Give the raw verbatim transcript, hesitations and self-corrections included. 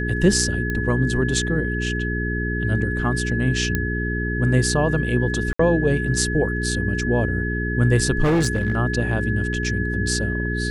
At this sight, the Romans were discouraged, and under consternation, when they saw them able to throw away in sport so much water, when they supposed them not to have enough to drink themselves.